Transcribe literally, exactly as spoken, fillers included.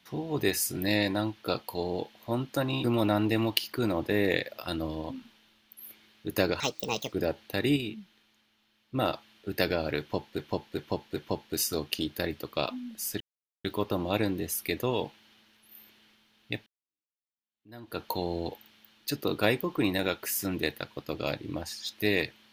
そうですね。なんかこう、本当にもう何でも聞くので、あの、歌が入ってない曲だったり、まあ、歌があるポップ、ポップ、ポップ、ポップスを聞いたりとかすることもあるんですけど、やっぱなんかこう、ちょっと外国に長く住んでたことがありまして、